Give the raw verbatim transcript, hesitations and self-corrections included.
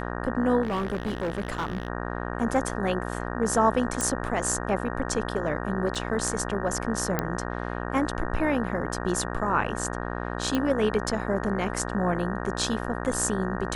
could no longer be overcome, and at length, resolving to suppress every particular in which her sister was concerned, and preparing her to be surprised, she related to her the next morning the chief of the scene between